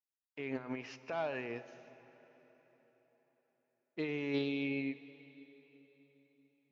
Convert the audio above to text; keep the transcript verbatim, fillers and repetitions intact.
En amistades. Eh,